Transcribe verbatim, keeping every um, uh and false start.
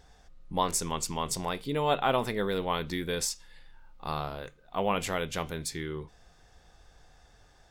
months and months and months, I'm like, you know what? I don't think I really want to do this. Uh, I want to try to jump into